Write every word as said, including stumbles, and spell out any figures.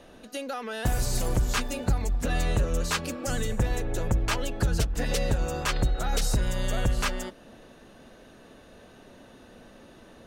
You think I'm an asshole, she think I'm a player. She keep running back though, only cause I pay her. Roxanne.